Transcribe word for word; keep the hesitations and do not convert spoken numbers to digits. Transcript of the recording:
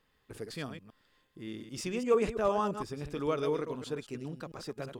perfección, ¿no? Y, y si bien yo había estado antes en este lugar, debo reconocer que nunca pasé tanto